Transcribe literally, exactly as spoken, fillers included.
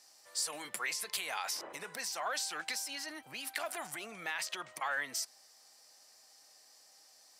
So embrace the chaos. In the Bizarre Circus season, we've got the Ringmaster Barnes.